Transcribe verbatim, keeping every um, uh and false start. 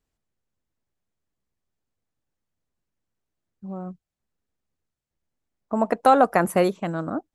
Wow. Como que todo lo cancerígeno, ¿no?